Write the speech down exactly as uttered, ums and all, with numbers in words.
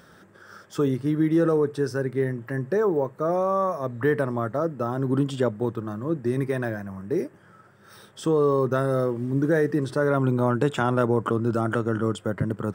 So ఈ వీడియోలో వచ్చేసరికి ఏంటంటే ఒక అప్డేట్ అనమాట, దాని గురించి చెప్పబోతున్నాను. దేనికైనా కానివ్వండి. సో దా ముందుగా అయితే ఇన్స్టాగ్రామ్ లింక్ కావాలంటే ఛానల్ అబౌట్లో ఉంది, దాంట్లోకి వెళ్ళి డౌట్స్ పెట్టండి.